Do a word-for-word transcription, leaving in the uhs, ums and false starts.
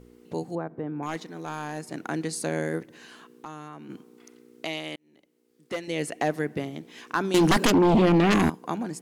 people who have been marginalized and underserved, um, and than there's ever been. I mean, look at me here now. I'm on a